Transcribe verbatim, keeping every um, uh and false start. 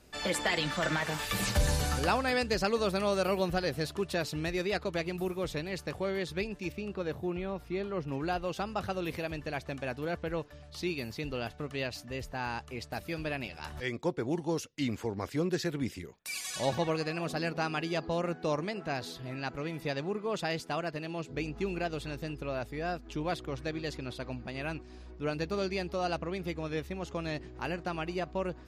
Estar informado. La una y veinte, saludos de nuevo de Raúl González. Escuchas Mediodía Cope aquí en Burgos en este jueves veinticinco de junio. Cielos nublados, han bajado ligeramente las temperaturas, pero siguen siendo las propias de esta estación veraniega. En Cope Burgos, información de servicio. Ojo porque tenemos alerta amarilla por tormentas en la provincia de Burgos. A esta hora tenemos veintiún grados en el centro de la ciudad, chubascos débiles que nos acompañarán durante todo el día en toda la provincia y, como decimos, con eh, alerta amarilla por